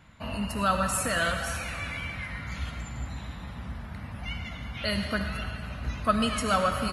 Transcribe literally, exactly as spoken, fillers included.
into ourselves and commit to our future.